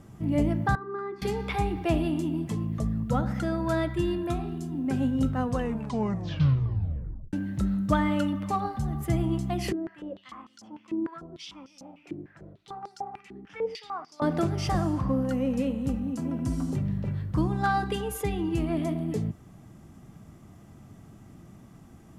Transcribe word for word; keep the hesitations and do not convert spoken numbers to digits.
月月帮忙去台北，我和我的妹妹把外婆娶。外婆最爱说的爱情故事，不知说过多少回。古老的岁月。